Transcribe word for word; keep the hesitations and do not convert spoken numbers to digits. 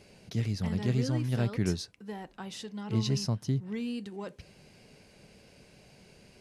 guérison, la guérison miraculeuse. Et j'ai senti